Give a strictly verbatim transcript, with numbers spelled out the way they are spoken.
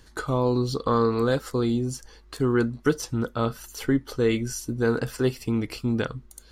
calls on Llefelys to rid Britain of three plagues then afflicting the kingdom.